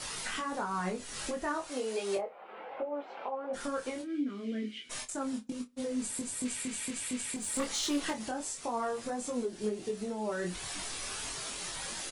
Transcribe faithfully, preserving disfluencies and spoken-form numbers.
Had I, without meaning it, forced on her inner knowledge some deeply which she had thus far resolutely ignored.